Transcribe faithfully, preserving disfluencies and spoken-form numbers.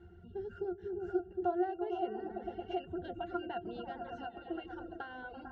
คือคือตอนแรกก็เห็นเห็นคนอื่นเขาทำแบบนี้กันนะคะก็เลยทำตาม